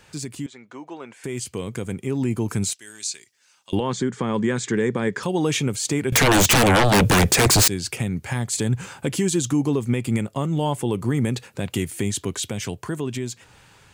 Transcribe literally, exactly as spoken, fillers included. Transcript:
is accusing Google and Facebook of an illegal conspiracy. A lawsuit filed yesterday by a coalition of state attorneys general led by Texas's Ken Paxton accuses Google of making an unlawful agreement that gave Facebook special privileges